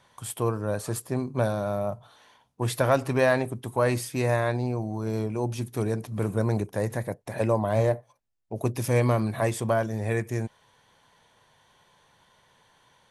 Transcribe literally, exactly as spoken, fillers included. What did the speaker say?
كستور سيستم، واشتغلت بيها يعني، كنت كويس فيها يعني، والاوبجكت اورينتد بروجرامنج بتاعتها كانت حلوه معايا، وكنت فاهمها من حيث بقى الانهيرتنس